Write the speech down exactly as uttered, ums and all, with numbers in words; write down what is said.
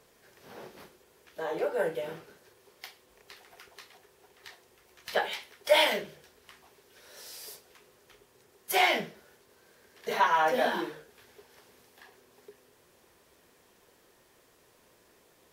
Nah, you're going down. Damn! Damn! Ah, I got you.